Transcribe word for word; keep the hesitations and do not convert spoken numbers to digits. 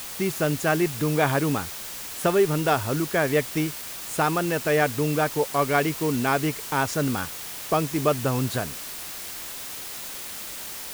ती सञ्चालित डुङ्गाहरूमा सबैभन्दा हलुका व्यक्ति सामान्यतया डुङ्गाको अगाडिको नाविक आसनमा पङ्क्तिबद्ध हुन्छन्।